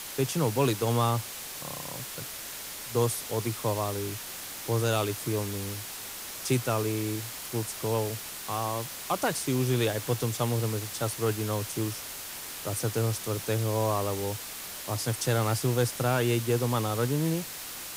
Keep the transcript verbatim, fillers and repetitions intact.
väčšinou boli doma, tak dosť oddychovali, pozerali filmy, čítali s ľudskou a, a tak si užili aj potom samozrejme čas s rodinou, či už dvadsiateho štvrtého alebo vlastne včera na Silvestra jej dedo má narodeniny.